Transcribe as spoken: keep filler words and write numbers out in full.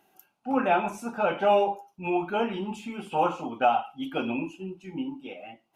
布良斯克州姆格林区所属的一个农村居民点。